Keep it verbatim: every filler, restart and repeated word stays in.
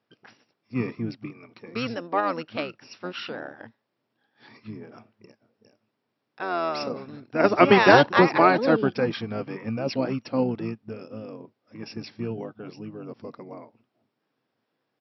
Yeah, he was beating them cakes. Beating them barley cakes, for sure. Yeah, yeah, yeah. Um, so that's, I yeah, mean, that was I, my I really... interpretation of it, and that's why he told it, the, uh, I guess his field workers, leave her the fuck alone.